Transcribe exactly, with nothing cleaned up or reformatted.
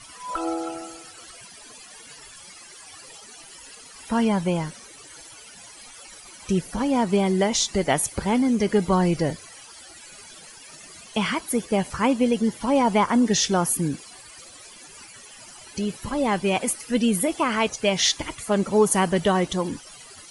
Feuerwehr. Die Feuerwehr löschte das brennende Gebäude. Er hat sich der Freiwilligen Feuerwehr angeschlossen. Die Feuerwehr ist für die Sicherheit der Stadt von großer Bedeutung.